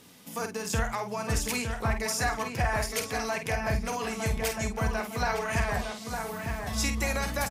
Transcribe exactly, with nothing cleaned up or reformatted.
For dessert, I want it sweet like a sour patch, looking like a magnolia when you wear that flower hat. She think that that's